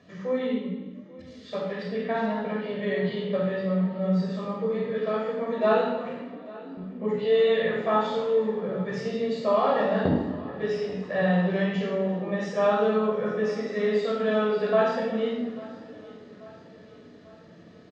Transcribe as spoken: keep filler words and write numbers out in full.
Eu fui, só para explicar, né, para quem veio aqui, talvez não, não acessou meu currículo e tal, eu fui convidada por, porque eu faço, eu pesquiso em história, né, eu pesquis, é, durante o, o mestrado eu, eu pesquisei sobre os debates feministas